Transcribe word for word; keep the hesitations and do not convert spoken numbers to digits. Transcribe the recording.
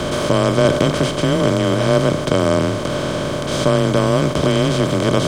If uh, that interests you and you haven't um, signed on, please, you can get us